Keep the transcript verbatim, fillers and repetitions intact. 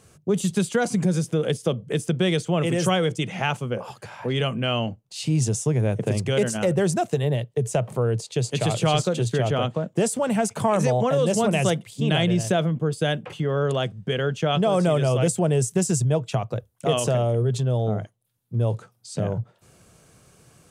Which is distressing because it's the it's the it's the biggest one. If it we is. try, we have to eat half of it. Oh God! Or you don't know. Jesus, look at that if thing. It's good it's, or not. It, there's nothing in it except for it's just it's cho- just chocolate. It's just, just chocolate. chocolate. This one has caramel. Is it one of those ones that's like ninety-seven percent pure, like bitter chocolate? No, no, no. Like, this one is this is milk chocolate. It's oh, okay. uh, original right. milk. So. Yeah.